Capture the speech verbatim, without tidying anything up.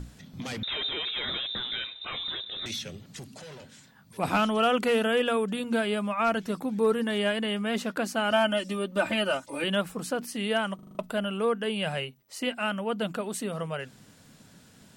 waxaan walaalkay Raila Odinga iyo mucaaradka ku boorinayaa inay meesha ka saaraan dibadbaxyada oo ayna fursad siiyaan qabkan loo dhan yahay si aan wadanka u sii horumarin